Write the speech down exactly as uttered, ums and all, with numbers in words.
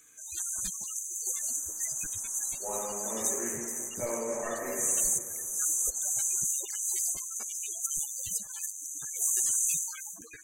one twenty-three, toe marking.